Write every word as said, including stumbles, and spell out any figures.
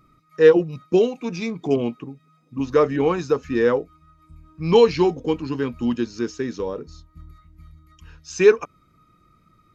é um ponto de encontro dos Gaviões da Fiel no jogo contra o Juventude às dezesseis horas. Ser